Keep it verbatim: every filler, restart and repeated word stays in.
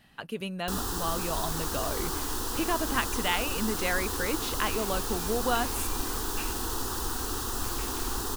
giving them while you're on the go. Pick up a pack today in the dairy fridge at your local Woolworths.